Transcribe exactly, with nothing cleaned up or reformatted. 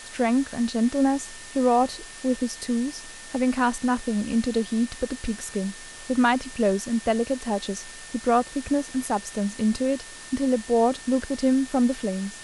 Strength and gentleness he wrought with his tools, having cast nothing into the heat but the pigskin. With mighty blows and delicate touches he brought thickness and substance into it until the board looked at him from the flames.